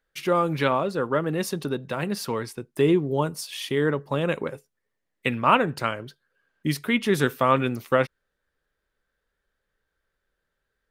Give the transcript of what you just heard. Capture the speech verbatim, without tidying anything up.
strong jaws are reminiscent of the dinosaurs that they once shared a planet with. In modern times, these creatures are found in the fresh